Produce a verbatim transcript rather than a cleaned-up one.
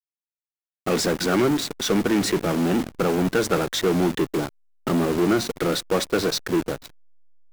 Els exàmens són principalment preguntes d'elecció múltiple, amb algunes respostes escrites.